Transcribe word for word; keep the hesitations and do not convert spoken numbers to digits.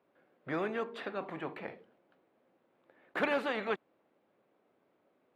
면역체가 부족해. 그래서 이거